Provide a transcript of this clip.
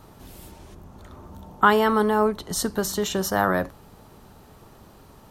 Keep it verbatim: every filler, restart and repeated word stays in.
I am an old superstitious Arab.